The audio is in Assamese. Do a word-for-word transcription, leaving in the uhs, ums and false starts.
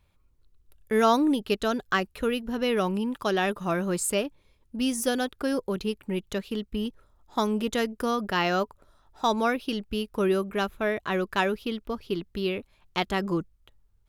ৰংনিকেতন আক্ষৰিকভাৱে ৰঙীন কলাৰ ঘৰ হৈছে বিছজনতকৈও অধিক নৃত্যশিল্পী, সংগীতজ্ঞ, গায়ক, সমৰ শিল্পী, কোৰিঅ'গ্ৰাফাৰ আৰু কাৰুশিল্প শিল্পীৰ এটা গোট।